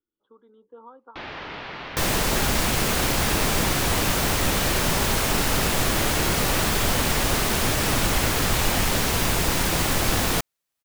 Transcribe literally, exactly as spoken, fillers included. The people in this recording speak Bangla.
ছুটি নিতে হয় তাহলে